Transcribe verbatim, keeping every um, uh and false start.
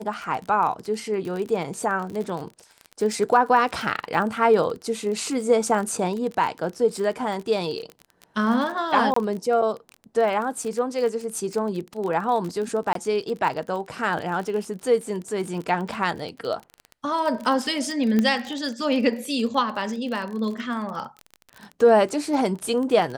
那个海报，就是有一点像那种就是刮刮卡，然后它有就是世界上前一百个最值得看的电影啊，然后我们就对，然后其中这个就是其中一部，然后我们就说把这一百个都看了，然后这个是最近最近刚看那个。哦哦，所以是你们在就是做一个计划，把这一百部都看了。对，就是很经典的